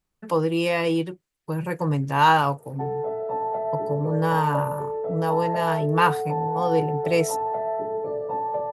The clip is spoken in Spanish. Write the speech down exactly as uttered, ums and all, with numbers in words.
podría ir pues recomendada o con, o con una, una buena imagen, ¿no? de la empresa.